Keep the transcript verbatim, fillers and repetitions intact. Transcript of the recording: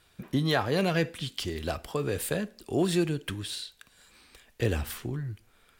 Il n'y a rien à répliquer, la preuve est faite aux yeux de tous. Et la foule